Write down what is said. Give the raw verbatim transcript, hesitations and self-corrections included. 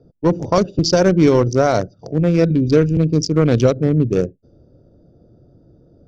گفت خاک تو سر بیورزت، خون یه لوزر جون کسی رو نجات نمیده.